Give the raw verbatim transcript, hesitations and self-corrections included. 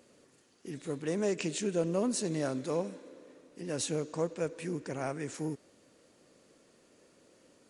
Il problema è che Giuda non se ne andò e la sua colpa più grave fu